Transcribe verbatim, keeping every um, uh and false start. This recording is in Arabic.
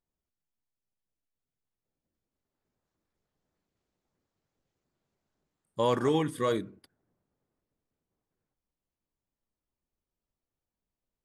اه الرول فرايد.